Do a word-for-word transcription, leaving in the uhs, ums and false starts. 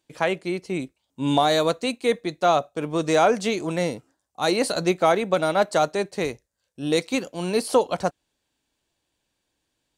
लिखाई की थी। मायावती के पिता प्रभुदयाल जी उन्हें आई ए एस अधिकारी बनाना चाहते थे, लेकिन उन्नीस सौ अठहत्तर